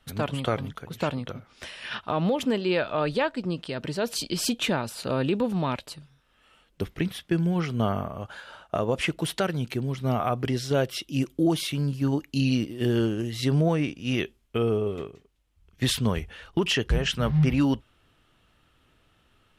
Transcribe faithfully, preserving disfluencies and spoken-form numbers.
Кустарнику. Ну, кустарник, кустарнику. Да. А можно ли ягодники обрезать сейчас, либо в марте? Да, в принципе, можно. Вообще кустарники можно обрезать и осенью, и э, зимой, и э, весной. Лучше, конечно, период